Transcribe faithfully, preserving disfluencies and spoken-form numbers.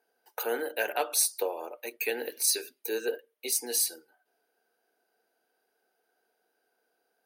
Qqen ar App Store akken ad tesbedd isem-nsen.